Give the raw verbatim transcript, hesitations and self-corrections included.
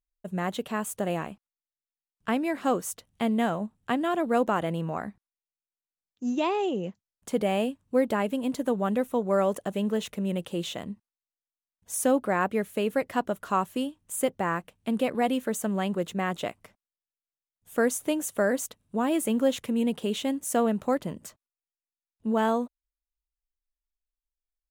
of Magicast dot A I. I'm your host, and no, I'm not a robot anymore. Yay! Today, we're diving into the wonderful world of English communication. So grab your favorite cup of coffee, sit back, and get ready for some language magic. First things first, why is English communication so important? Well,